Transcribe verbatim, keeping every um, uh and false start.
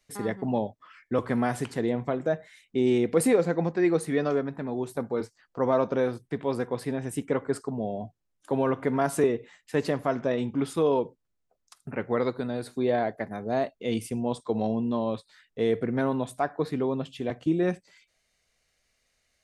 sería Ujú. como lo que más echaría en falta. Y pues sí, o sea, como te digo, si bien obviamente me gusta pues probar otros tipos de cocinas, así creo que es como, como lo que más se, se echa en falta. E incluso recuerdo que una vez fui a Canadá e hicimos como unos, eh, primero unos tacos y luego unos chilaquiles